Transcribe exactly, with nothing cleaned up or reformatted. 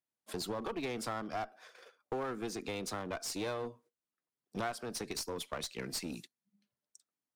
as well. Go to Game Time app or visit game time dot co. Last minute tickets, lowest price guaranteed.